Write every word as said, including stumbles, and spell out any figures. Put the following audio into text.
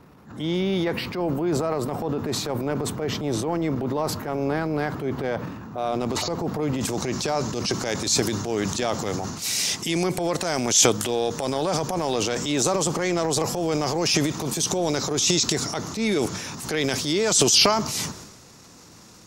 І якщо ви зараз знаходитеся в небезпечній зоні, будь ласка, не нехтуйте небезпеку, пройдіть в укриття, дочекайтеся відбою. Дякуємо. І ми повертаємося до пана Олега. Пане Олеже, і зараз Україна розраховує на гроші від конфіскованих російських активів в країнах ЄС, у США.